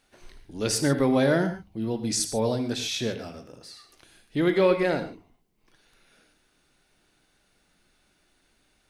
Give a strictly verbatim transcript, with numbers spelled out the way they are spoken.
Listener beware, we will be spoiling the shit out of this. Here we go again.